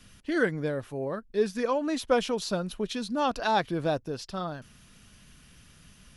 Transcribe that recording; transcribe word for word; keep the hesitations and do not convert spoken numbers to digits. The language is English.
Hearing, therefore, is the only special sense which is not active at this time.